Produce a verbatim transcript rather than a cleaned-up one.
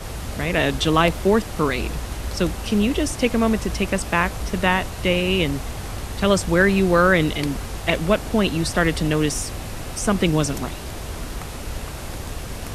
right? A July fourth parade. So can you just take a moment to take us back to that day and tell us where you were and, and at what point you started to notice something wasn't right?